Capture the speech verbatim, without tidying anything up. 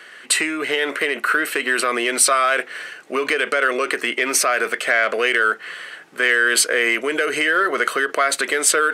two hand-painted crew figures on the inside. We'll get a better look at the inside of the cab later. There's a window here with a clear plastic insert,